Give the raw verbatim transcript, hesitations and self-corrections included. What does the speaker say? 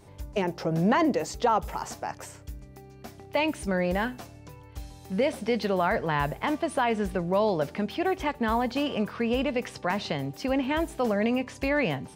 and tremendous job prospects. Thanks, Marina. This Digital Art Lab emphasizes the role of computer technology in creative expression to enhance the learning experience.